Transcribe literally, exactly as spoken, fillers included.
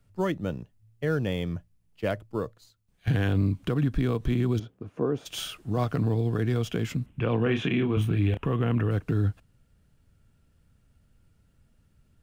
Breutmann, air name Jack Brooks. And W P O P was the first rock and roll radio station. Del Racy was the program director.